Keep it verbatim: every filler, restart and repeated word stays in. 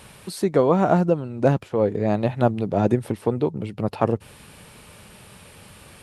بصي جوها اهدى من دهب شويه، يعني احنا بنبقى قاعدين في الفندق مش بنتحرك.